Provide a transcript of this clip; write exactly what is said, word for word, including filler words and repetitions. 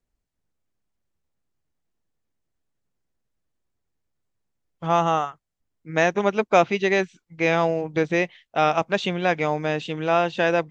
हाँ हाँ। मैं तो मतलब काफी जगह गया हूँ, जैसे अ, अपना शिमला गया हूँ मैं। शिमला शायद आप